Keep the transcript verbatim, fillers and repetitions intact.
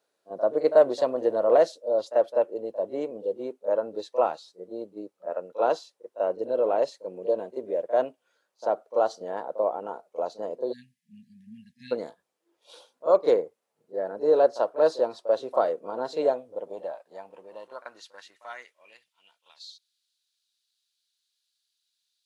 Nah, tapi kita bisa mengeneralize uh, step-step ini tadi menjadi parent base class. Jadi di parent class kita generalize, kemudian nanti biarkan subclassnya atau anak kelasnya itu yang detailnya. Oke, okay. Ya nanti let subclass yang specify. Mana sih yang berbeda? Yang berbeda itu akan dispecify oleh anak kelas.